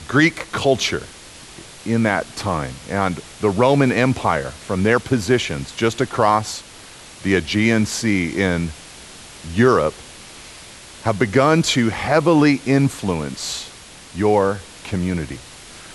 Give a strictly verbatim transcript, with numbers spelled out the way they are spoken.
Greek culture in that time and the Roman Empire from their positions just across the Aegean Sea in Europe have begun to heavily influence your community.